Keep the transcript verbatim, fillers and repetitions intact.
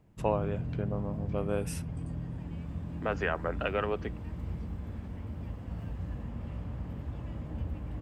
falar, é, querendo ou não, a verdade é essa. Mas, yeah, mano, agora vou ter que